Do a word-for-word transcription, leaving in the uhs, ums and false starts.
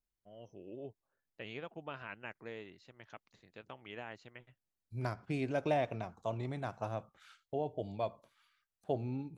อ๋อโหแต่อย่างนี้ต้องคุมอาหารหนักเลยใช่ไหมครับถึงจะต้องมีได้ใช่ไหมหนักพี่แรกๆก็หนักตอนนี้ไม่หนักแล้วครับเพราะว่าผมแบบผม